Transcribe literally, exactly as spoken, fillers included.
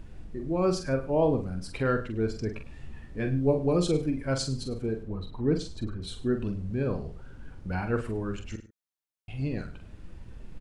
It was, at all events, characteristic, and what was of the essence of it was grist to his scribbling mill, matter for his hand.